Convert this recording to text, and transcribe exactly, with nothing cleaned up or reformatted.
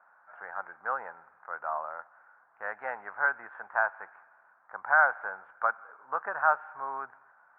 three hundred million for a dollar. Okay, again, you've heard these fantastic comparisons, but look at how smooth